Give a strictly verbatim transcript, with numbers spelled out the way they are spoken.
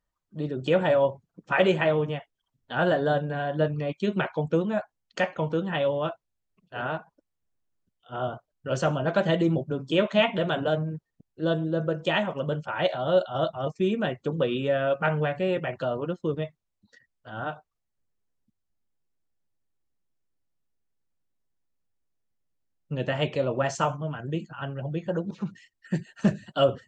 đi đường chéo hai ô, phải đi hai ô nha. Đó là lên ờ, lên ngay trước mặt con tướng á, cách con tướng hai ô á. Đó. Ờ, rồi xong mà nó có thể đi một đường chéo khác để mà lên lên lên bên trái hoặc là bên phải ở ở ở phía mà chuẩn bị ờ, băng qua cái bàn cờ của đối phương ấy. Đó. Người ta hay kêu là qua sông á, mà anh biết, anh không biết có đúng không? Ừ,